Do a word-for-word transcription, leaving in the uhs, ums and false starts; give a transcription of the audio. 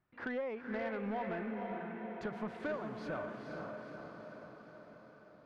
create man and woman to fulfill himself.